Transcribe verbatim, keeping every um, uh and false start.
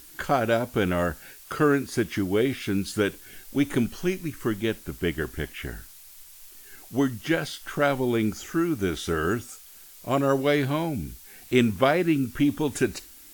caught up in our current situations that we completely forget the bigger picture. We're just traveling through this earth on our way home, inviting people to